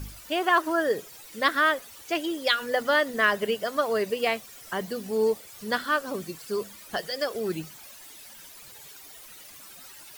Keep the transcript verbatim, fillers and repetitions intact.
ꯍꯦ ꯔꯥꯍꯨꯜ, ꯅꯍꯥꯛ ꯆꯍꯤ ꯌꯥꯝꯂꯕ ꯅꯥꯒꯔꯤꯛ ꯑꯃ ꯑꯣꯏꯕ ꯌꯥꯏ, ꯑꯗꯨꯕꯨ ꯅꯍꯥꯛ ꯍꯧꯖꯤꯛꯁꯨ ꯐꯖꯅ ꯎꯔꯤ꯫